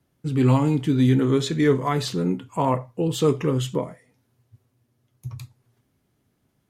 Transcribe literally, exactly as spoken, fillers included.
belonging to the University of Iceland are also close by.